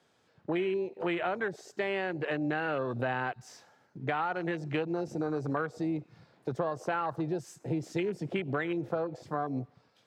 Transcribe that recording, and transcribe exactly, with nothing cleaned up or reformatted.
We, we understand and know that God in his goodness and in his mercy to twelve South, he just, he seems to keep bringing folks from